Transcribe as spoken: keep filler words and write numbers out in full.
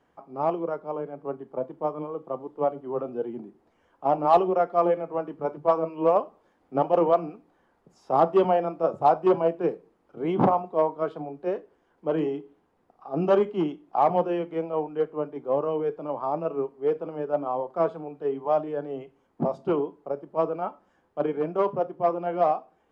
నాలుగు రకాలైనటువంటి ప్రతిపాదనలు ప్రభుత్వానికి ఇవ్వడం జరిగింది. ఆ నాలుగు రకాలైనటువంటి ప్రతిపాదనలో నంబర్ వన్, సాధ్యమైనంత సాధ్యమైతే రీఫామ్కు అవకాశం ఉంటే మరి అందరికీ ఆమోదయోగ్యంగా ఉండేటువంటి గౌరవ వేతనం, హానర్ వేతనం ఏదైనా అవకాశం ఉంటే ఇవ్వాలి అని ఫస్ట్ ప్రతిపాదన. మరి రెండో ప్రతిపాదనగా